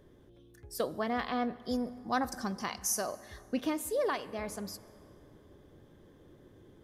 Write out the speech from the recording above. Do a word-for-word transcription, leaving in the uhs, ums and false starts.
So when I am in one of the contexts, so we can see like there are some